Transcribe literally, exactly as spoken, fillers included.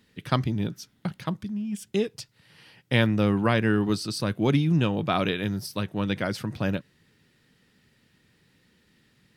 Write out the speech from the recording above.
accompanies accompanies it. And the writer was just like, what do you know about it? And it's like one of the guys from Planet